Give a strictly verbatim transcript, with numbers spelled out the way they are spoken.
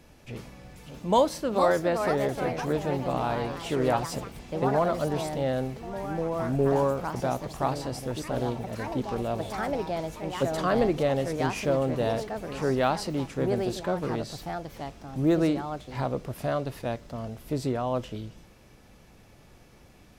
Most of our investigators are driven by curiosity. They want to understand more about the process they're studying at a deeper level. But time and again it's been shown, but time and again it's been shown that curiosity-driven discoveries really have a profound effect on physiology